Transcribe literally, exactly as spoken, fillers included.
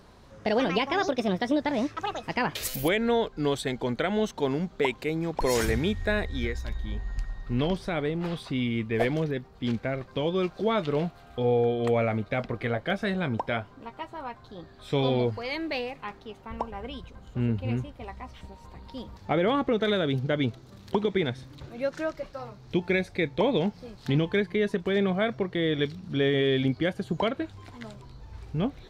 Pero bueno, ya acaba porque se nos está haciendo tarde, ¿eh? Acaba. Bueno, nos encontramos con un pequeño problemita y es aquí. No sabemos si debemos de pintar todo el cuadro o, o a la mitad, porque la casa es la mitad. La casa va aquí. So, como pueden ver, aquí están los ladrillos. Eso uh-huh. quiere decir que la casa está aquí. A ver, vamos a preguntarle a David. David, ¿tú qué opinas? Yo creo que todo. ¿Tú crees que todo? Sí. ¿Y no crees que ella se puede enojar porque le, le limpiaste su parte? No. ¿No?